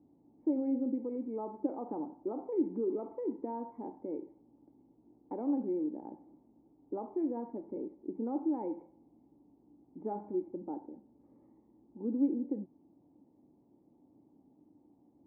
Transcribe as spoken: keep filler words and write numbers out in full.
Same reason people eat lobster. Oh, come on. Lobster is good. Lobster does have taste. I don't agree with that. Lobster does have taste. It's not like just with the butter. Would we eat it?